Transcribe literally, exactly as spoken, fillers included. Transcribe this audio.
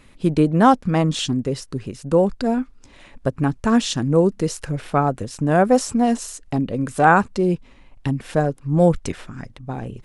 He did not mention this to his daughter, but Natasha noticed her father's nervousness and anxiety and felt mortified by it.